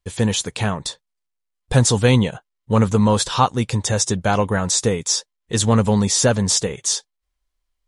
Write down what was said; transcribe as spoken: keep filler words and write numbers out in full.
to finish the count. Pennsylvania, one of the most hotly contested battleground states, is one of only seven states